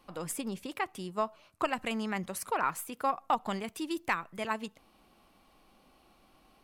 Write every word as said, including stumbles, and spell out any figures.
modo significativo con l'apprendimento scolastico o con le attività della vita